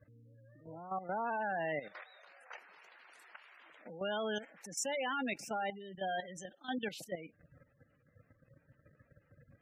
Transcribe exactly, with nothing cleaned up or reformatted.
All right. Well, to say I'm excited uh, is an understatement.